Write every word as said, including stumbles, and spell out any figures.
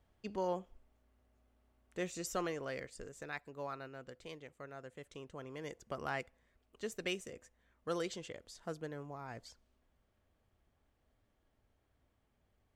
people, there's just so many layers to this, and I can go on another tangent for another fifteen, twenty minutes, but like just the basics. Relationships, husband and wives.